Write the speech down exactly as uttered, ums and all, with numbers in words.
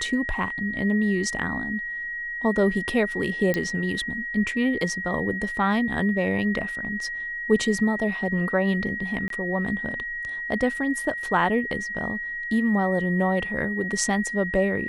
too patent and amused Alan, although he carefully hid his amusement and treated Isabel with the fine, unvarying deference which his mother had ingrained into him for womanhood, a deference that flattered Isabel even while it annoyed her with the sense of a barrier